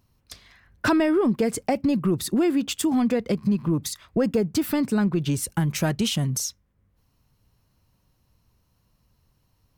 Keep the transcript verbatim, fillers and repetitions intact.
Cameroon get ethnic groups wey reach two hundred ethnic groups wey get different languages and traditions.